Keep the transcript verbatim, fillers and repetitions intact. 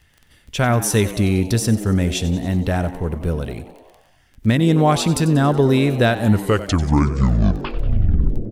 Child safety, disinformation, and data portability. Many in Washington now believe that an effective regulation